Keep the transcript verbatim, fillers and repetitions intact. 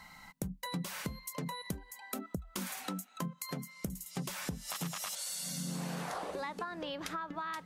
และตอนนี้ภาพวาด